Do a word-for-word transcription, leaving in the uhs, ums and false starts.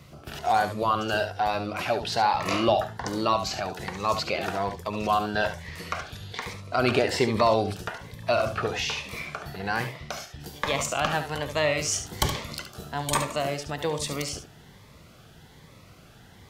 I have one that um, helps out a lot, loves helping, loves getting involved, and one that only gets involved at a push, you know? Yes, I have one of those and one of those. My daughter is